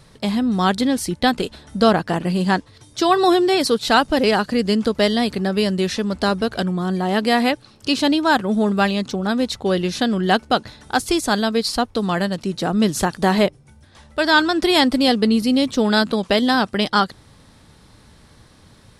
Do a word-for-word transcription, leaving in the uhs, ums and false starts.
ਅਹਿਮ ਮਾਰਜਨਲ ਸੀਟਾਂ ਤੇ ਦੌਰਾ ਕਰ ਰਹੇ ਹਨ। ਚੋਣ ਮੁਹਿੰਮ ਦੇ ਇਸ ਉਤਸ਼ਾਹ ਭਰੇ ਆਖਰੀ ਦਿਨ ਤੋਂ ਪਹਿਲਾਂ ਇੱਕ ਨਵੇਂ ਅੰਦੇਸ਼ੇ ਮੁਤਾਬਕ ਅਨੁਮਾਨ ਲਾਇਆ ਗਿਆ ਹੈ ਕਿ ਸ਼ਨੀਵਾਰ ਨੂੰ ਹੋਣ ਵਾਲੀਆਂ ਚੋਣਾਂ ਵਿੱਚ ਕੋਅਲੀਸ਼ਨ ਨੂੰ ਲਗਭਗ ਅੱਸੀ ਸਾਲਾਂ ਵਿੱਚ ਸਭ ਤੋਂ ਮਾੜਾ ਨਤੀਜਾ ਮਿਲ ਸਕਦਾ ਹੈ। ਪ੍ਰਧਾਨ ਮੰਤਰੀ ਐਂਥਨੀ ਐਲਬਨੀਜ਼ੀ ਨੇ ਚੋਣਾਂ ਤੋਂ ਪਹਿਲਾਂ ਆਪਣੇ